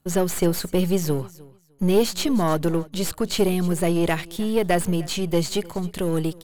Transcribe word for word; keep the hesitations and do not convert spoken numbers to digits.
ao seu supervisor. Neste módulo, discutiremos a hierarquia das medidas de controle